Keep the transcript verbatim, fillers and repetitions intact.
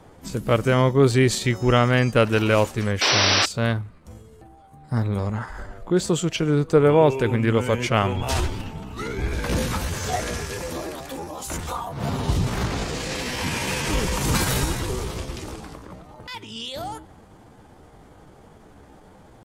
Se partiamo così sicuramente ha delle ottime chance, eh. Allora, questo succede tutte le volte, quindi lo facciamo.